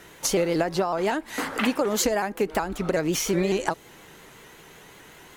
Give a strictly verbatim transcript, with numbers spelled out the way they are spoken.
La gioia di conoscere anche tanti bravissimi